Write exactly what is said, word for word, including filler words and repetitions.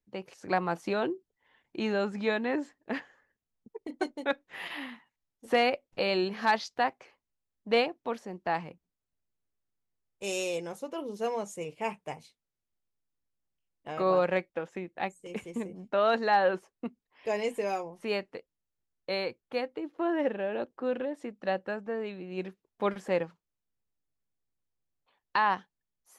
de exclamación y dos guiones. C, el hashtag. D, porcentaje. Eh, nosotros usamos el hashtag. La verdad. Correcto, sí. Aquí, Sí, sí, sí. en todos lados. Con ese vamos. Siete. Eh, ¿qué tipo de error ocurre si tratas de dividir por cero? A,